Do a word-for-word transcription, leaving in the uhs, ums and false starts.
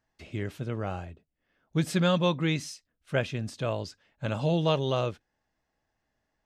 here for the ride. With some elbow grease, fresh installs, and a whole lot of love,